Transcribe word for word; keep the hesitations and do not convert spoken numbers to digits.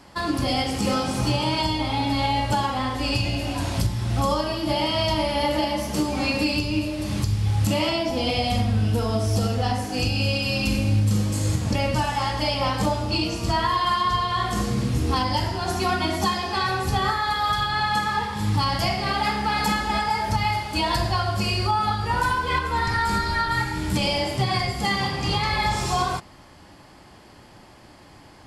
Antes Dios tiene para ti, hoy debes tú vivir creyendo solo así. Prepárate a conquistar, a las nociones alcanzar, a declarar palabra de fe y al cautivo proclamar. Este es el